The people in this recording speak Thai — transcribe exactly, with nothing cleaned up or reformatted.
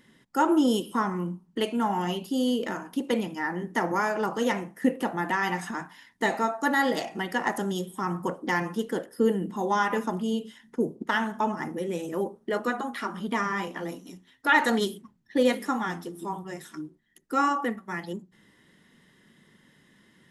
ก็มีความเล็กน้อยที่เอ่อที่เป็นอย่างนั้นแต่ว่าเราก็ยังคืดกลับมาได้นะคะแต่ก็ก็นั่นแหละมันก็อาจจะมีความกดดันที่เกิดขึ้นเพราะว่าด้วยความที่ถูกตั้งเป้าหมายไว้แล้วแล้วก็ต้องทำให้ได้อะไรอย่างเงี้ยก็อาจจะมีเครียดเข้ามาเกี่ยวข้องด้วยค่ะก็เป็นประมาณนี้